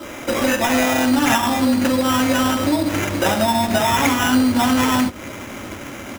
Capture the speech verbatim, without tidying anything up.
धनो दान